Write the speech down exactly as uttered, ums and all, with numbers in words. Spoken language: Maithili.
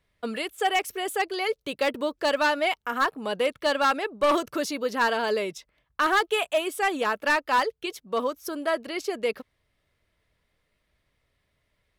अमृतसर एक्सप्रेसक लेल टिकट बुक करबामे अहाँक मदति करबामे बहुत खुशी बुझा रहल अछि। अहाँकेँ एहिसँ यात्रा काल किछु बहुत सुन्दर दृश्य देखबाक।